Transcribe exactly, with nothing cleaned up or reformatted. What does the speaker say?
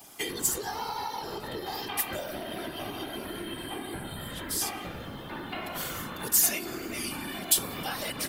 It's love that burns. Would sing me to my dreams.